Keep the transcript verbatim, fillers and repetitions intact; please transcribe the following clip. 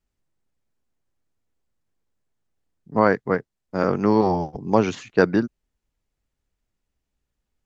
Ouais, ouais. Euh, nous, on- moi, je suis kabyle.